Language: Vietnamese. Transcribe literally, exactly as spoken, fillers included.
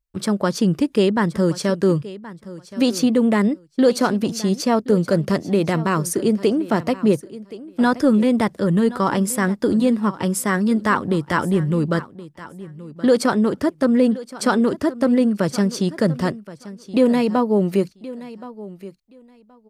trong quá trình thiết kế bàn thờ treo tường. Vị trí đúng đắn, lựa chọn vị trí treo tường cẩn thận để đảm bảo sự yên tĩnh và tách biệt. Nó thường nên đặt ở nơi có ánh sáng tự nhiên hoặc ánh sáng nhân tạo để tạo điểm nổi bật. Lựa chọn nội thất tâm linh, chọn nội thất tâm linh và trang trí cẩn thận. Điều này bao gồm việc